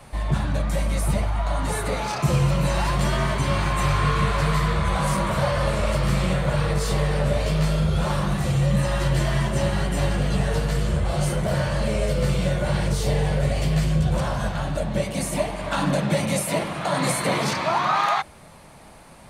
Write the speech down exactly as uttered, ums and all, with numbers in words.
I'm the biggest hit on the stage.